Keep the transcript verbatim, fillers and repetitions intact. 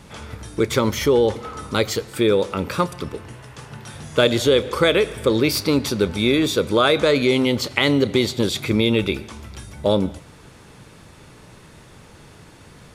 which I'm sure makes it feel uncomfortable. They deserve credit for listening to the views of labour unions and the business community on